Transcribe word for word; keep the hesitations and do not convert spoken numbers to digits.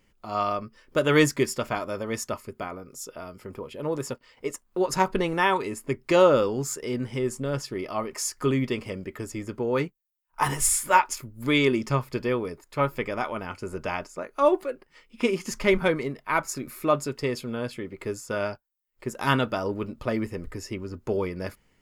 Um, but there is good stuff out there. There is stuff with balance um, for him to watch, and all this stuff. It's what's happening now is the girls in his nursery are excluding him because he's a boy, and it's that's really tough to deal with. Try to figure that one out as a dad. It's like, oh, but he, he just came home in absolute floods of tears from nursery because uh, because Annabelle wouldn't play with him because he was a boy, and they're